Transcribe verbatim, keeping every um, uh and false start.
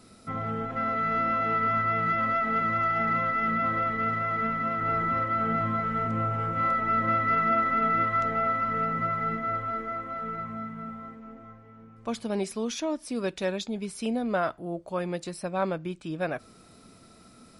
Poštovani slušaoci, u večerašnjim visinama u kojima će sa vama biti Ivana